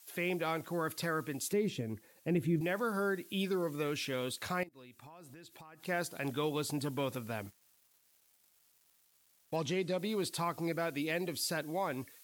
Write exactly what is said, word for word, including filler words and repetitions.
famed encore of Terrapin Station. And if you've never heard either of those shows, kindly pause this podcast and go listen to both of them. While J W is talking about the end of set one,